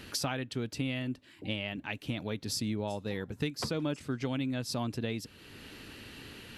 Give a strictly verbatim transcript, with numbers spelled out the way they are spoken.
excited to attend, and I can't wait to see you all there. But thanks so much for joining us on today's